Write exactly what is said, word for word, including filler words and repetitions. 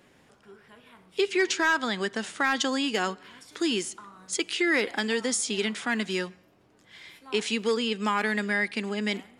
If you're traveling with a fragile ego, please secure it under the seat in front of you. If you believe modern American women